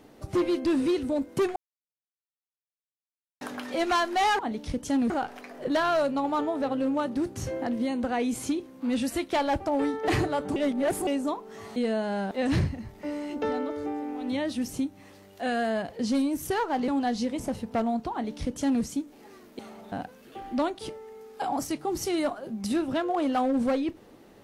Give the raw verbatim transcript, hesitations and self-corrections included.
civils de ville vont témoigner. Et ma mère, elle est chrétienne. Là, euh, normalement, vers le mois d'août, elle viendra ici. Mais je sais qu'elle attend, oui, elle attend il y a seize ans. Et euh, euh, il y a un autre témoignage aussi. Euh, J'ai une sœur, elle est en Algérie, ça fait pas longtemps, elle est chrétienne aussi. Euh, donc, c'est comme si Dieu vraiment, il l'a envoyé